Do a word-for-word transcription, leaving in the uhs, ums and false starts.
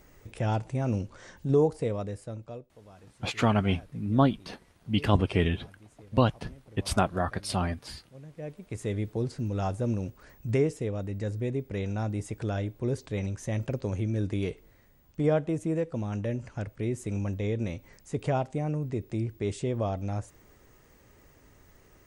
Astronomy might be complicated, but it's not rocket science. P R T C ਦੇ commandant Harpreet Singh Mander ਨੇ ਸਿੱਖਿਆਰਥੀਆਂ ਨੂੰ ਦਿੱਤੀ ਪੇਸ਼ੇਵਾਰਨਾ